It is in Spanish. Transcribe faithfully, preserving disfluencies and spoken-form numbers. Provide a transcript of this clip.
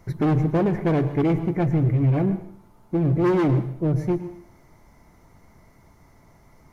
Sus principales características en general incluyen o sí.